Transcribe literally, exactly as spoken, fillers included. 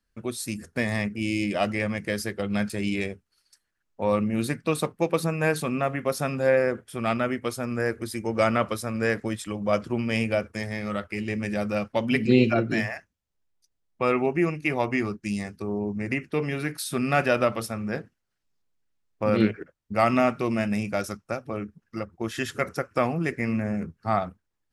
कुछ सीखते हैं कि आगे हमें कैसे करना चाहिए। और म्यूजिक तो सबको पसंद है, सुनना भी पसंद है, सुनाना भी पसंद है, किसी को गाना पसंद है, कुछ लोग बाथरूम में ही गाते हैं और अकेले में ज्यादा पब्लिक में जी ही जी गाते जी। हैं। पर वो भी उनकी हॉबी होती हैं। तो मेरी तो म्यूजिक सुनना ज्यादा पसंद है। पर जी गाना तो मैं नहीं गा सकता, पर मतलब कोशिश कर सकता हूँ, लेकिन हाँ,